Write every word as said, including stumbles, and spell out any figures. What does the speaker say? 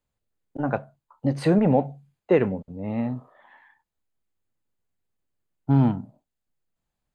なんか、ね、強み持ってるもんね。うん。